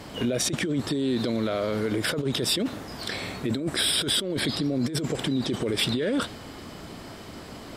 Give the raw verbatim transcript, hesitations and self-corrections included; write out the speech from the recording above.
La sécurité dans la, les fabrications, et donc ce sont effectivement des opportunités pour les filières.